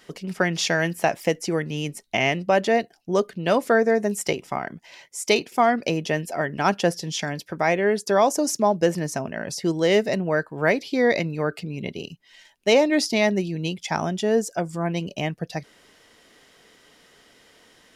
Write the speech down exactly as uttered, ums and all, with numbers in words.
Looking for insurance that fits your needs and budget? Look no further than State Farm. State Farm agents are not just insurance providers, they're also small business owners who live and work right here in your community. They understand the unique challenges of running and protecting